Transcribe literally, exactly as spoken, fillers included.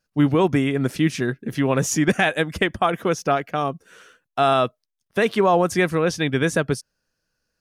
we will be in the future. If you want to see that, m k podquest dot com. Uh, thank you all once again for listening to this episode.